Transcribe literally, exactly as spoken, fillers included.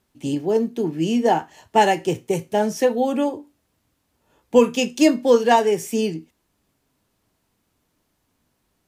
en tu vida para que estés tan seguro? Porque ¿quién podrá decir